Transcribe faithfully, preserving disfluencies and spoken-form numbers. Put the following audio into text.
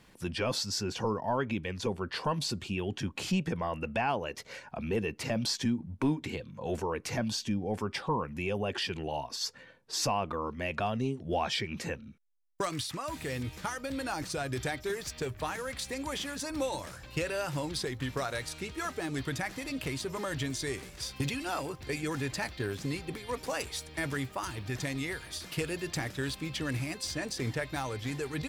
The justices heard arguments over Trump's appeal to keep him on the ballot amid attempts to boot him over attempts to overturn the election loss. Sagar Meghani, Washington. From smoke and carbon monoxide detectors to fire extinguishers and more, Kidde Home Safety products keep your family protected in case of emergencies. Did you know that your detectors need to be replaced every five to ten years? Kidde detectors feature enhanced sensing technology that reduces